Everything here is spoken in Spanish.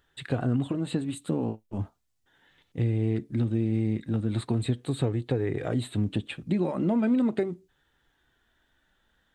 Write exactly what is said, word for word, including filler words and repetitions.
Chica, a lo mejor no sé si has visto eh, lo de lo de los conciertos ahorita de ay, este muchacho. Digo, no, a mí no me caen,